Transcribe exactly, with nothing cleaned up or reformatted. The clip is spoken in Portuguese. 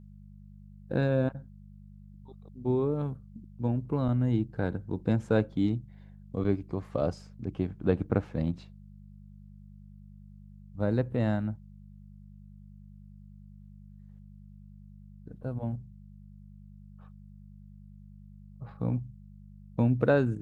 É, boa, bom plano aí, cara. Vou pensar aqui, vou ver o que que eu faço daqui, daqui pra frente. Vale a pena. Tá bom. Foi um, foi um prazer.